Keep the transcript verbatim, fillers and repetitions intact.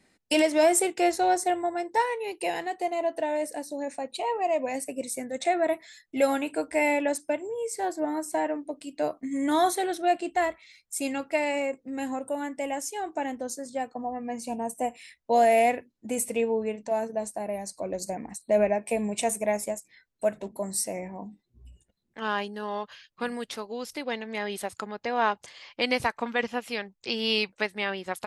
Y les voy a decir que eso va a ser momentáneo y que van a tener otra vez a su jefa chévere, voy a seguir siendo chévere. Lo único que los permisos van a estar un poquito, no se los voy a quitar, sino que mejor con antelación para entonces ya, como me mencionaste, poder distribuir todas las tareas con los demás. De verdad que muchas gracias por tu consejo. Ay, no, con mucho gusto y bueno, me avisas cómo te va en esa conversación y pues me avisas